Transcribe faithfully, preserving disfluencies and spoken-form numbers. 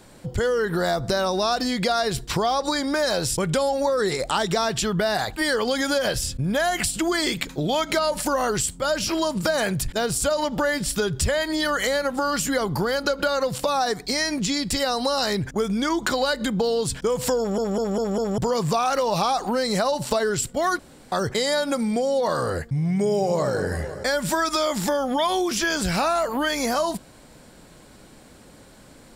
paragraph that a lot of you guys probably missed, but don't worry, I got your back. Here, look at this. Next week, look out for our special event that celebrates the ten year anniversary of Grand Theft Auto five in G T A Online with new collectibles, the for Bravado Hot Ring Hellfire Sport and more, more. And for the ferocious Hot Ring Hellfire